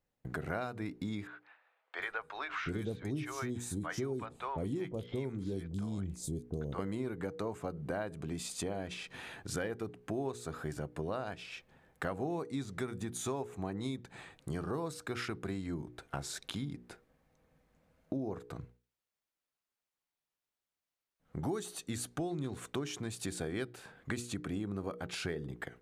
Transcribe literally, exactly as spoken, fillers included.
Грады их, перед оплывшей свечой, свечой пою потом, пою я, потом я гимн святой. Кто мир готов отдать блестящ за этот посох и за плащ, кого из гордецов манит не роскоши приют, а скит. Уортон. Гость исполнил в точности совет гостеприимного отшельника.